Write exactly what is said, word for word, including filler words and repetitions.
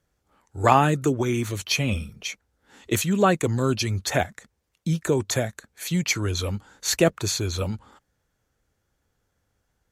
Ride the wave of change. If you like emerging tech, ecotech, futurism, skepticism,